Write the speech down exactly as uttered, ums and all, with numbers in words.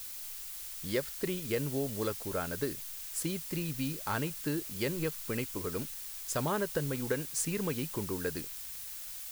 F three என் ஓ மூலக்கூறானது C three B அனைத்து N F பிணைப்புகளும் சமானத்தன்மையுடன் சீர்மையை கொண்டுள்ளது.